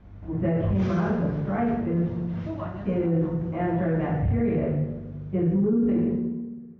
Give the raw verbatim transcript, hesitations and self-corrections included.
that came out of the strike is, is and during that period, is losing